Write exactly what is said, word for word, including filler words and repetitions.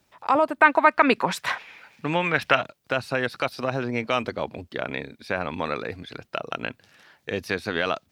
Aloitetaanko vaikka Mikosta? No mun mielestä tässä, jos katsotaan Helsingin kantakaupunkia, niin sehän on monelle ihmiselle tällainen. Itse asiassa vielä